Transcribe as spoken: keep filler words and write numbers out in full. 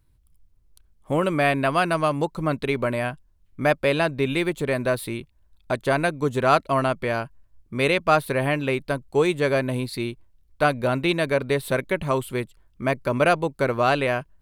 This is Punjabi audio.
ਹੁਣ ਮੈਂ ਨਵਾਂ ਨਵਾਂ ਮੁੱਖ ਮੰਤਰੀ ਬਣਿਆ, ਮੈਂ ਪਹਿਲਾਂ ਦਿੱਲੀ ਵਿੱਚ ਰਹਿੰਦਾ ਸੀ, ਅਚਾਨਕ ਗੁਜਰਾਤ ਆਉਣਾ ਪਿਆ, ਮੇਰੇ ਪਾਸ ਰਹਿਣ ਲਈ ਤਾਂ ਕੋਈ ਜਗ੍ਹਾ ਨਹੀਂ ਸੀ ਤਾਂ ਗਾਂਧੀ ਨਗਰ ਦੇ ਸਰਕਟ ਹਾਊਸ ਵਿੱਚ ਮੈਂ ਕਮਰਾ ਬੁੱਕ ਕਰਵਾ ਲਿਆ